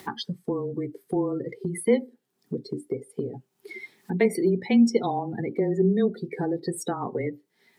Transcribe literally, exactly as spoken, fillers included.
attach the foil with foil adhesive, which is this here. And basically you paint it on and it goes a milky colour to start with,